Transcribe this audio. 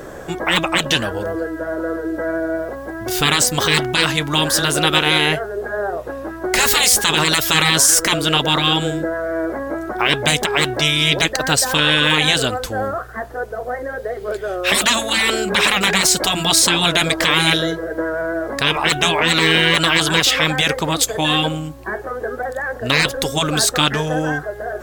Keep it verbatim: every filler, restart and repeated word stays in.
عد نبرو فرس مخيط باه يبلوم سلازنا برا كفرس تبهل فرس كم زنبروم عبيت عدي دك تصفى يزنتو حدا وين بحر نقاستهم بصا ولدا مكعال كاب عدو على نعز مشحن بيركبوا صحوم نابتخول مسكادو